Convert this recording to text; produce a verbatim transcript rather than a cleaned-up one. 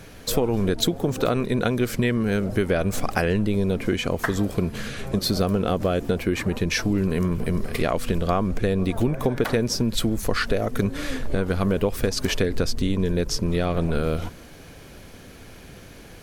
Herausforderungen der Zukunft an, in Angriff nehmen. Wir werden vor allen Dingen natürlich auch versuchen, in Zusammenarbeit natürlich mit den Schulen im, im, ja, auf den Rahmenplänen die Grundkompetenzen zu verstärken. Wir haben ja doch festgestellt, dass die in den letzten Jahren äh,